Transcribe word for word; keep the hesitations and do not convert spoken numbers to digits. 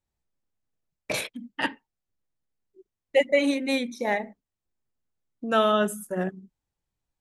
Você tem rinite, é? Nossa.